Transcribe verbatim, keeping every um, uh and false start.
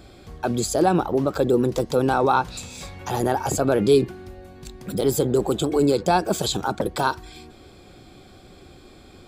Abdulsalam Abubakar domin tattaunawa. A ranar Asabar dai Majalisar Dokokin Ƙungiyar ta Ƙasashen Afirka